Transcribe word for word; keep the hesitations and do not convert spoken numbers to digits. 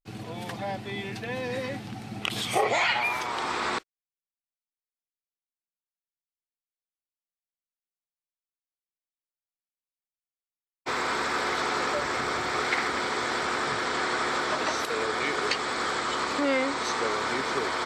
Oh, happy day. Hmm. Still a new food.